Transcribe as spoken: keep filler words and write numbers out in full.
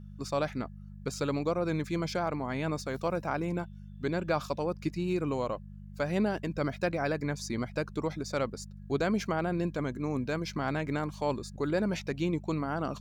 لصالحنا، بس لمجرد إن في مشاعر معينة سيطرت علينا بنرجع خطوات كتير لورا. فهنا انت محتاج علاج نفسي، محتاج تروح لثيرابيست. وده مش معناه ان انت مجنون، ده مش معناه جنان خالص. كلنا محتاجين يكون معانا